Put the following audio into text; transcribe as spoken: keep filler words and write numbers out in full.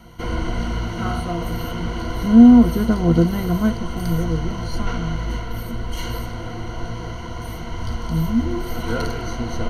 嗯，我觉得我的那个麦克风没有用上。嗯。主要是新上。